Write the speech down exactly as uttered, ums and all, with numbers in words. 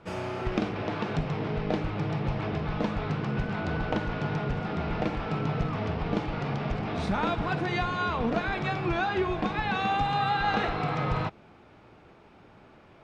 ชาวพัทยาแรงยังเหลืออยู่ไหม